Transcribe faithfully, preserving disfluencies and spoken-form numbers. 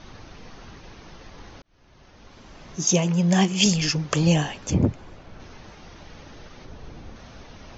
Я ненавижу блять